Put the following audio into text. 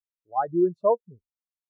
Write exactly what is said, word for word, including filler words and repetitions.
Why do you insult me?